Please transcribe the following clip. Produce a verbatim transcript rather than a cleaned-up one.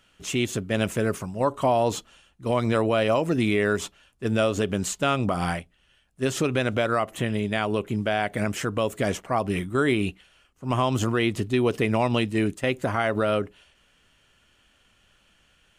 The Chiefs have benefited from more calls going their way over the years than those they've been stung by. This would have been a better opportunity now looking back, and I'm sure both guys probably agree, for Mahomes and Reid to do what they normally do, take the high road.